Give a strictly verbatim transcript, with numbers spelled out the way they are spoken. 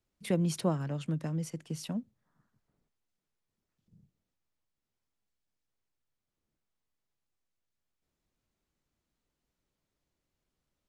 Tu aimes l'histoire, alors je me permets cette question.